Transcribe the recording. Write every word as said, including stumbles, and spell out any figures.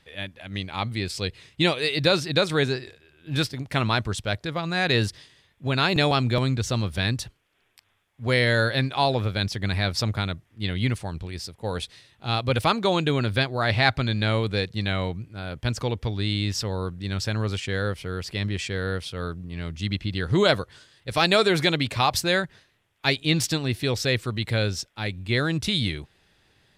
And, I mean, obviously, you know, it, it does it does raise a, just kind of my perspective on that is when I know I'm going to some event where, and all of events are going to have some kind of, you know, uniformed police, of course. Uh, but if I'm going to an event where I happen to know that, you know, uh, Pensacola Police or, you know, Santa Rosa Sheriffs or Escambia Sheriffs or, you know, G B P D or whoever, if I know there's going to be cops there, I instantly feel safer because I guarantee you